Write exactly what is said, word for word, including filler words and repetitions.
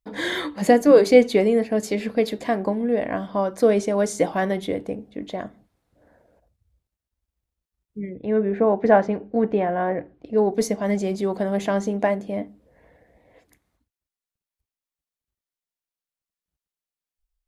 我在做有些决定的时候，其实会去看攻略，然后做一些我喜欢的决定，就这样。嗯，因为比如说我不小心误点了一个我不喜欢的结局，我可能会伤心半天。